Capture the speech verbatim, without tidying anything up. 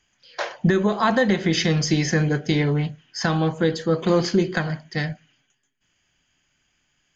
There were other deficiencies in the theory, some of which were closely connected.